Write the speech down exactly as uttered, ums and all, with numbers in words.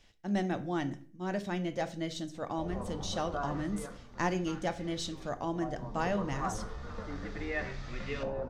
Amendment one, modifying the definitions for almonds and shelled almonds, adding a definition for almond biomass,